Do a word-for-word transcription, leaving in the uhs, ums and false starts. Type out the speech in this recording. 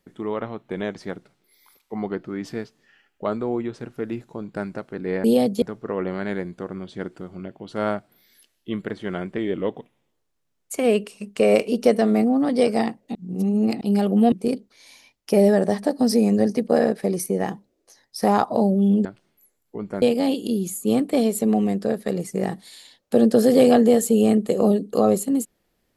tú logras obtener, ¿cierto? Como que tú dices, ¿cuándo voy yo a ser feliz con tanta pelea, Día ya. tanto problema en el entorno, ¿cierto? Es una cosa impresionante y de loco. Sí, que, que- y que también uno llega en, en algún momento que de verdad está consiguiendo el tipo de felicidad. O sea, o un ¿Ya? Con tan- llega y, y sientes ese momento de felicidad, pero entonces llega al día siguiente, o, o a veces ni